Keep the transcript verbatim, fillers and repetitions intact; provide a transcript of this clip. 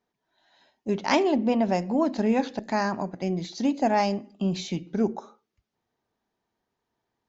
Uteinlik binne wy goed terjochte kaam op it yndustryterrein yn Súdbroek.